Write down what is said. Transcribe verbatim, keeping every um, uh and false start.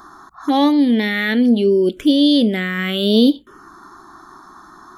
ห้องน้ำอยู่ที่ไหน